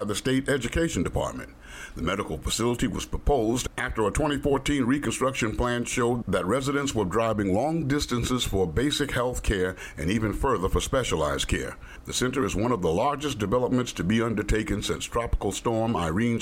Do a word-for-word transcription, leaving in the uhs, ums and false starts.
the state education department. The medical facility was proposed after a twenty fourteen reconstruction plan showed that residents were driving long distances for basic health care and even further for specialized care. The center is one of the largest developments to be undertaken since Tropical Storm Irene